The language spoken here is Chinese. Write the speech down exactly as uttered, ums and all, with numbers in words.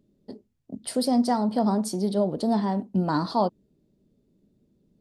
出现这样票房奇迹之后，我真的还蛮好。